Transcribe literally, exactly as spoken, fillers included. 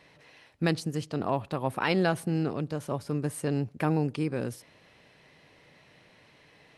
Menschen sich dann auch darauf einlassen und das auch so ein bisschen gang und gäbe ist.